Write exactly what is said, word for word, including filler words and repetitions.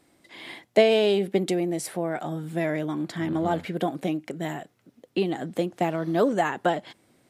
They've been doing this for a very long time. Mm-hmm. A lot of people don't think that, you know, think that or know that, but